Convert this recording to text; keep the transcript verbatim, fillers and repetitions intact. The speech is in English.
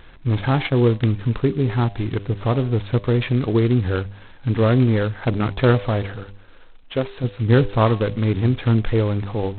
Natasha would have been completely happy if the thought of the separation awaiting her and drawing near had not terrified her, just as the mere thought of it made him turn pale and cold.